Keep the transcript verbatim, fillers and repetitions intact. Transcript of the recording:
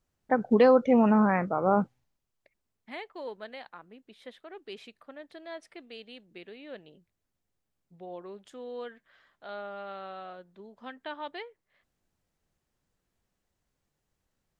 টা ঘুরে ওঠে মনে হয় বাবা। হ্যাঁ গো, মানে আমি বিশ্বাস করো বেশিক্ষণের জন্য আজকে বেরিয়ে বেরোইও নি। বড় জোর আহ দু ঘন্টা হবে।